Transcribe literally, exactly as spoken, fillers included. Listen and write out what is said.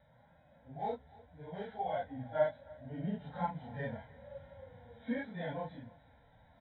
What the way forward is that we need to come together. Since they are not in